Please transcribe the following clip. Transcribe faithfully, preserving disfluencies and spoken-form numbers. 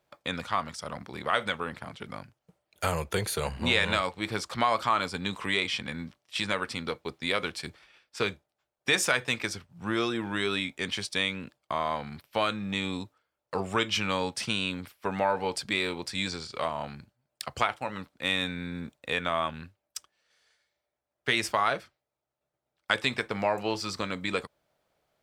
in the comics, I don't believe. I've never encountered them. I don't think so. Yeah, know. no, because Kamala Khan is a new creation, and she's never teamed up with the other two. So this, I think, is a really, really interesting, um, fun, new, original team for Marvel to be able to use as um, a platform in in, in um, Phase five. I think that the Marvels is going to be like